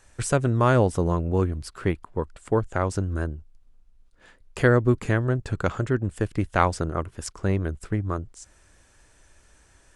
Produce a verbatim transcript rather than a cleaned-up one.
For seven miles along Williams Creek worked four thousand men. Caribou Cameron took one hundred fifty thousand out of his claim in three months.